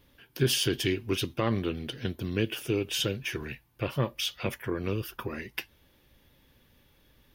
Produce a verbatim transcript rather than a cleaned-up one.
This city was abandoned in the mid-third century, perhaps after an earthquake.